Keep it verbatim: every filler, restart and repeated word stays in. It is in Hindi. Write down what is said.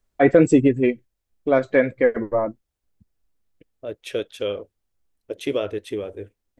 पाइथन सीखी थी क्लास टेंथ के बाद। अच्छा अच्छा। अच्छी बात है, अच्छी बात है।